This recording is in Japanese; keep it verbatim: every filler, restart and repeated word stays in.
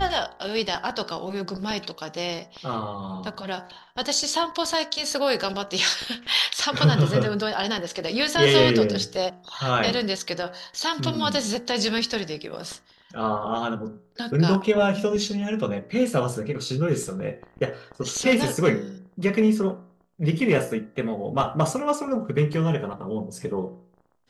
泳いだ後か泳ぐ前とかで、だあから私散歩最近すごい頑張ってや散歩なんて全然運動あれなんですけど、有あ。い酸素運動やいやいやいや。としてやるんはい。ですけど、散歩も私うん。絶対自分一人で行きます。ああ、でも、運動なんか、系は人と一緒にやるとね、ペース合わせるの結構しんどいですよね。いや、そう、そうな、ペースすごい、うん、逆にその、できるやつと言っても、まあ、まあ、それはそれでも勉強になるかなと思うんですけど、